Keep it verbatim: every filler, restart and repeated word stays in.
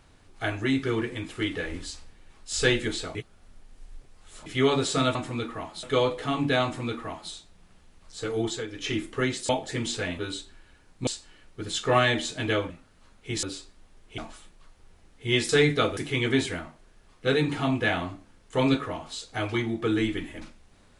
and rebuild it in three days, save yourself. If you are the Son of God from the cross, God, come down from the cross. So also the chief priests mocked him, saying, with the scribes and elders, he says himself. He has saved others, the King of Israel. Let him come down from the cross, and we will believe in him.